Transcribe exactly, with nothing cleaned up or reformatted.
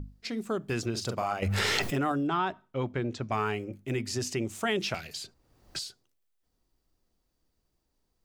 searching for a business to buy and are not open to buying an existing franchise.